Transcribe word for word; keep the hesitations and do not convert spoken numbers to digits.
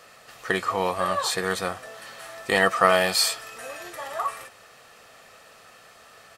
Pretty cool, huh? See, there's a the Enterprise.